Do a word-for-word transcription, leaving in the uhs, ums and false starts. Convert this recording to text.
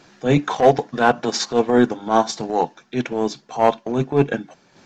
They called that discovery the masterwork. It was part liquid and